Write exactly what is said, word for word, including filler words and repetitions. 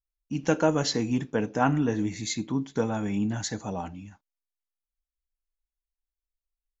Ítaca va seguir per tant les vicissituds de la veïna Cefalònia.